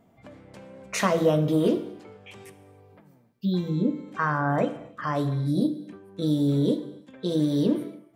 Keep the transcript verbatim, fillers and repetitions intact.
Triangle. T I I A, aim.